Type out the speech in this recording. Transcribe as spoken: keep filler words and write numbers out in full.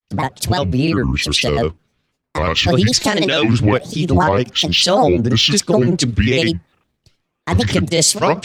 about twelve years or so. Uh, so he just kind of knows what he likes, and so this is going to be, I think, a disruption.